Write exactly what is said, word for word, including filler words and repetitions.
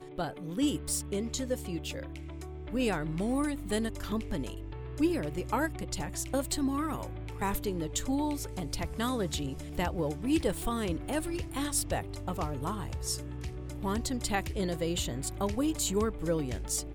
but leaps into the future. We are more than a company. We are the architects of tomorrow, crafting the tools and technology that will redefine every aspect of our lives. Quantum Tech Innovations awaits your brilliance.